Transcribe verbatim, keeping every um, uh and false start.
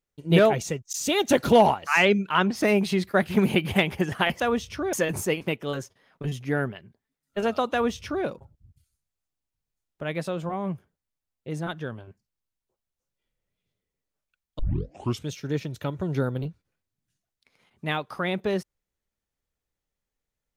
Nick, no. I said Santa Claus. I'm I'm saying she's correcting me again because I that was true. I said Saint Nicholas was German because I thought that was true. But I guess I was wrong. It's not German. Christmas traditions come from Germany. Now, Krampus